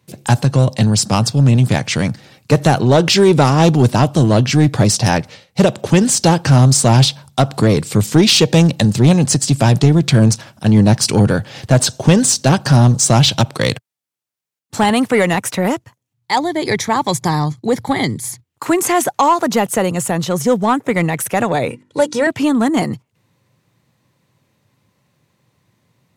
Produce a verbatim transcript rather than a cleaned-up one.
ethical, and responsible manufacturing. Get that luxury vibe without the luxury price tag. Hit up quince.com slash upgrade for free shipping and three sixty-five day returns on your next order. That's quince.com slash upgrade. Planning for your next trip? Elevate your travel style with Quince. Quince has all the jet-setting essentials you'll want for your next getaway, like European linen,